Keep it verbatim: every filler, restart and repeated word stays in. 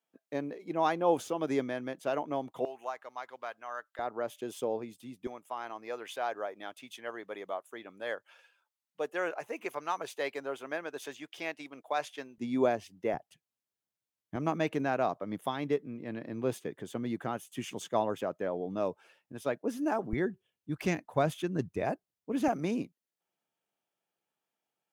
And, you know, I know some of the amendments. I don't know them cold like a Michael Badnarik, God rest his soul. He's he's doing fine on the other side right now, teaching everybody about freedom there. But there, I think, if I'm not mistaken, there's an amendment that says you can't even question the U S debt. I'm not making that up. I mean, find it and, and, and list it, because some of you constitutional scholars out there will know. And it's like, wasn't that weird? You can't question the debt? What does that mean?